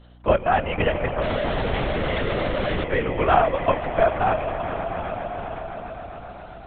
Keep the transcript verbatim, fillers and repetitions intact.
ก่อนหน้านี้ก็ยังไม่ทำไม่รู้ล่ะว่าเขาแบบนั้น